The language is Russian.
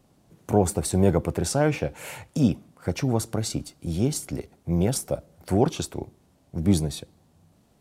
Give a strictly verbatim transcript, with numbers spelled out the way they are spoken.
Просто все мега потрясающе. И хочу вас спросить, есть ли место творчеству в бизнесе?